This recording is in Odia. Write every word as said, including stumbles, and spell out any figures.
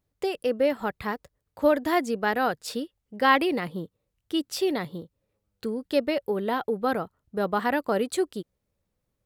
ତେ ଏବେ ହଠାତ୍ ଖୋର୍ଦ୍ଧା ଯିବାର ଅଛି, ଗାଡ଼ି ନାହିଁ, କିଛି ନାହିଁ, ତୁ କେବେ ଓଲା ଉବର ବ୍ୟବହାର କରିଛୁ କି?